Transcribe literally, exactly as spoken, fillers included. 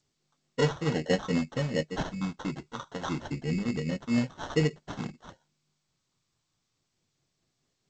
Offrir aux consommateurs la possibilité de partager ces données de manière sélective.